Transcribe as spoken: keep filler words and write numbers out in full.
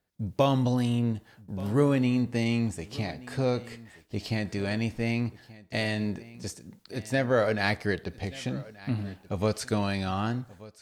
bumbling, ruining things. They can't cook. They can't do anything. And just, it's never an accurate depiction mm-hmm. of what's going on.